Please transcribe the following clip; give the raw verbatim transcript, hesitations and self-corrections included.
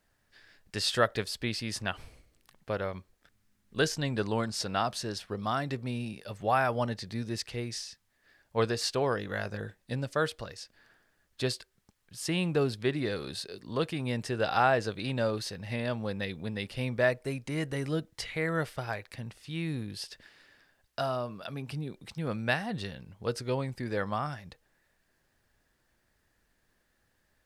destructive species. No. But um, listening to Lauren's synopsis reminded me of why I wanted to do this case, or this story rather, in the first place. Just seeing those videos, looking into the eyes of Enos and Ham when they when they came back, they did. They looked terrified, confused. Um, I mean, can you can you imagine what's going through their mind?